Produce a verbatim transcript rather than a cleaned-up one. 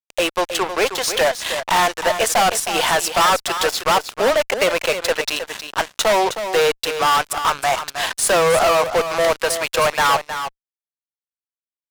able to register, and the S R C has vowed to disrupt all academic activity until their demands are met. So uh, for more on this, we join now